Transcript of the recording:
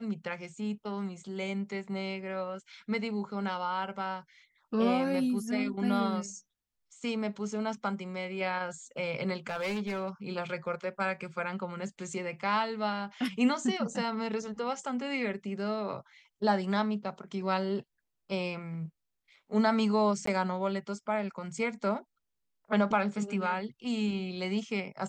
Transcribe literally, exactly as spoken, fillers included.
mi trajecito, mis lentes negros, me dibujé una barba, eh, me Ay, puse súper. unos, sí, me puse unas pantimedias eh, en el cabello y las recorté para que fueran como una especie de calva. Y no sé, o sea, me resultó bastante divertido la dinámica, porque igual em, un amigo se ganó boletos para el concierto, bueno, para el festival, y le dije,